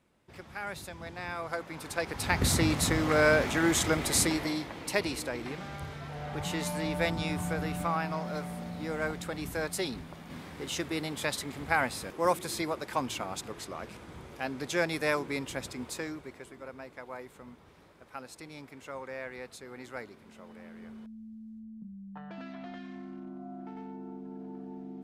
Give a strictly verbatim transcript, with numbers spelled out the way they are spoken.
In comparison, we're now hoping to take a taxi to uh, Jerusalem to see the Teddy Stadium, which is the venue for the final of Euro twenty thirteen. It should be an interesting comparison. We're off to see what the contrast looks like, and the journey there will be interesting too, because we've got to make our way from a Palestinian-controlled area to an Israeli-controlled area.